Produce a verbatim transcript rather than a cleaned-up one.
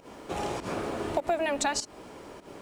Po pewnym czasie